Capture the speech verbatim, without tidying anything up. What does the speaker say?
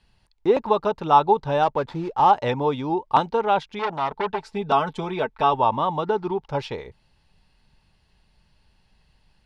એક વખત લાગુ થયા પછી આ એમઓયુ આંતરરાષ્ટ્રીય નાર્કોટિક્સની દાણચોરી અટકાવવામાં મદદરૂપ થશે.